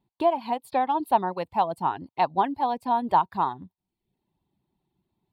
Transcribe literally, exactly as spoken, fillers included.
Get a head start on summer with Peloton at one peloton dot com.